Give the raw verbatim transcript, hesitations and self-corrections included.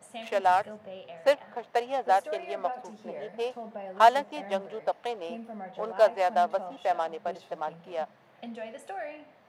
Martial arts सिर्फ खश्तरी हज़ार के लिए मखसूस नहीं थे, हालांकि जंगजू तबके ने उनका ज़्यादा वसी पैमाने पर इस्तेमाल किया।